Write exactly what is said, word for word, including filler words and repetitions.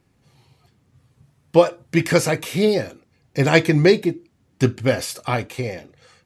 but because I can, and I can make it the best I can.